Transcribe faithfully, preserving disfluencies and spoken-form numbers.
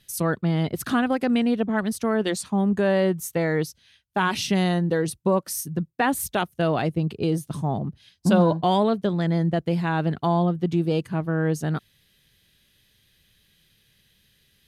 assortment. It's kind of like a mini department store. There's home goods, there's fashion, there's books. The best stuff, though, I think, is the home. So mm-hmm. all of the linen that they have and all of the duvet covers and